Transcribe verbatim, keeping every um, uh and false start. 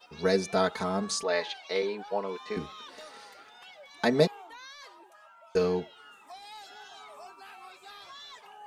res dot com slash A one oh two. I meant so